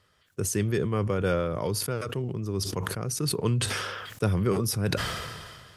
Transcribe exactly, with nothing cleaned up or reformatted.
Das sehen wir immer bei der Auswertung unseres Podcastes und da haben wir uns halt